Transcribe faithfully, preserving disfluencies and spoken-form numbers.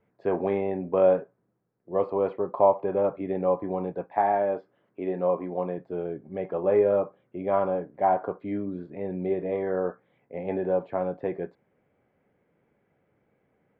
to win, but Russell Westbrook coughed it up. He didn't know if he wanted to pass. He didn't know if he wanted to make a layup. He kind of got confused in midair and ended up trying to take a